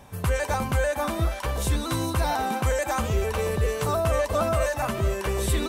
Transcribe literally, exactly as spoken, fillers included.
Break am, break am, sugar. Break am, yeah, yeah, yeah. Break am, break am, yeah, yeah.